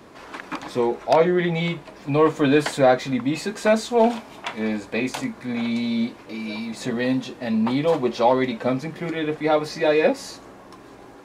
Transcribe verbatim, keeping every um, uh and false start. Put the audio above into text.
So all you really need in order for this to actually be successful is basically a syringe and needle, which already comes included if you have a C I S.